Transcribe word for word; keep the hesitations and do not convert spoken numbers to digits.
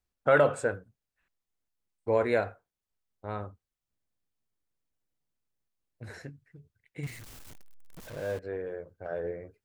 Third option. Gauriya. हाँ। अरे भाई।